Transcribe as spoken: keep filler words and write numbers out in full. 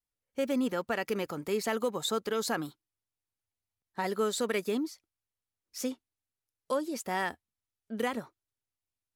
He venido para que me contéis algo vosotros a mí. ¿Algo sobre James? Sí. Hoy está raro.